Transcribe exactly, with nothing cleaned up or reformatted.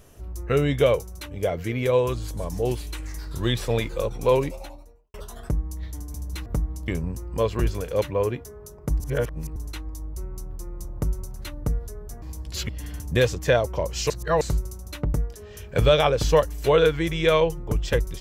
Here we go. We got videos. It's my most recently uploaded. Excuse me. Most recently uploaded. Yeah. There's a tab called short. If I got a short for the video, go check the